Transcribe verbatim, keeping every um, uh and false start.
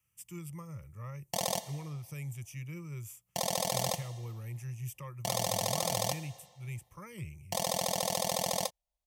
It's to his mind, right? And one of the things that you do is, as a cowboy ranger, is you start developing the mind. And then, he, then he's praying. He's